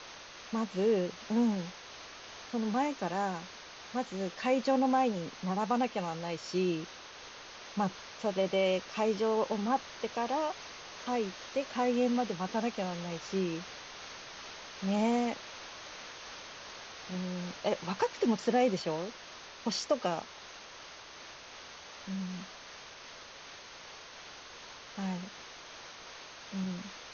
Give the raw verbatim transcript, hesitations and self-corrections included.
まず、うん、その前から、まず会場の前に並ばなきゃなんないし、まあ、それで会場を待ってから入って開演まで待たなきゃなんないし、ねえ、うん、え、若くても辛いでしょ？星とか、うん、はい、うん。